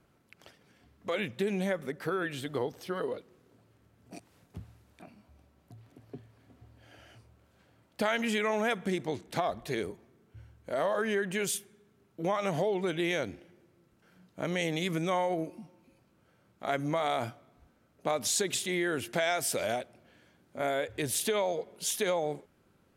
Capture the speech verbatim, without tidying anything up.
but it didn't have the courage to go through it. Times you don't have people to talk to, or you just want to hold it in. I mean, even though I'm uh, about sixty years past that, uh, it still, still